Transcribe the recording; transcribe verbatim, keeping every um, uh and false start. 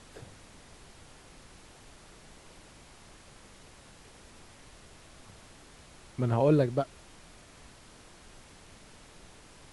ما انا هقول لك بقى.